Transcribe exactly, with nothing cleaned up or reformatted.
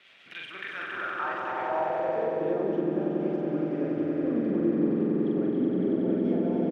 Tres bloques de altura.